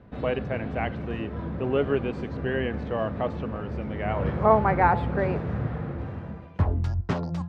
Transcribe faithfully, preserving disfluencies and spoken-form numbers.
Flight attendants actually deliver this experience to our customers in the galley. Oh my gosh, great.